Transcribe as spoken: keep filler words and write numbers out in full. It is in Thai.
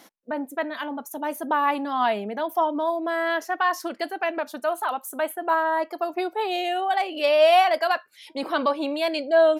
มันจะเป็นอารมณ์แบบสบายๆหน่อยไม่ต้อง formal มากใช่เปล่าชุดก็จะเป็นแบบชุดเจ้าสาวแบบสบายๆกระโปรงพริ้วๆอะไรอย่างเงี้ยแล้วก็แบบมีความ Bohemian นิดหนึ่ง